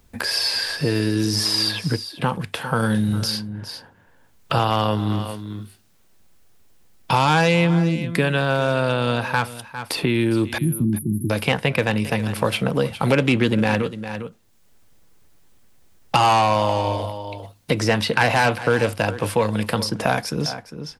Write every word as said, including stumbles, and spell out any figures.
is re- not returns. Um, I'm gonna have to. I can't think of anything, unfortunately. I'm gonna be really mad. Really mad. Oh, exemption. I have heard of that before when it comes to taxes.